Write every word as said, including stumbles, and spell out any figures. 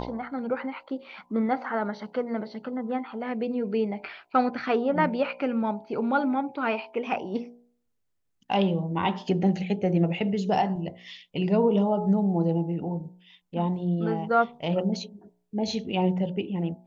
إن آه. إحنا نروح نحكي للناس على مشاكلنا، مشاكلنا دي هنحلها بيني وبينك. فمتخيلة مم. بيحكي لمامتي، أمال مامته هيحكي لها إيه؟ ايوه معاكي جدا في الحته دي. ما بحبش بقى ال- الجو اللي هو ابن امه زي ما بيقولوا يعني. آه، بالظبط. هي ماشي ماشي يعني تربيه يعني.